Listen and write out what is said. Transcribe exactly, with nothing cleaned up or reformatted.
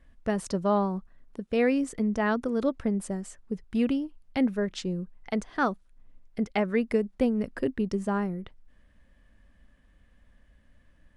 Best of all, the fairies endowed the little princess with beauty and virtue and health and every good thing that could be desired.